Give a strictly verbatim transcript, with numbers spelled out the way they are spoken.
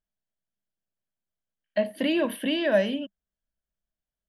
É frio, frio aí?